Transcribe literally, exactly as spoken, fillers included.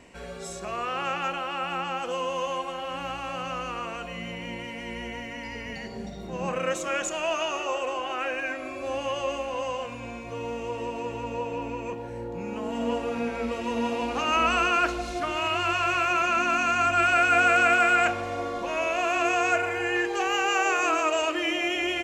Sarà domani, forse solo al mondo, non lo lasciare, portalo via.